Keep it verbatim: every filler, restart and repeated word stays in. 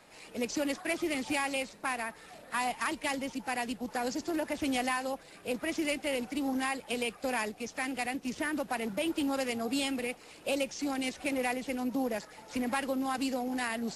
elecciones presidenciales para a, alcaldes y para diputados. Esto es lo que ha señalado el presidente del Tribunal Electoral, que están garantizando para el veintinueve de noviembre elecciones generales en Honduras. Sin embargo, no ha habido una alusión